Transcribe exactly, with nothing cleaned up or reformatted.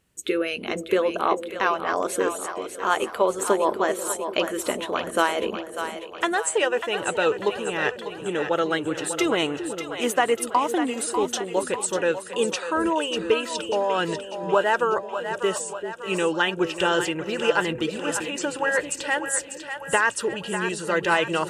doing and build up our analysis, uh, it causes a lot less existential anxiety. And that's the other thing about looking at, you know, what a language is doing, is that it's often useful to look at sort of internally based on whatever this, you know, language does in really unambiguous cases where it's tense. That's what we can use as our diagnostic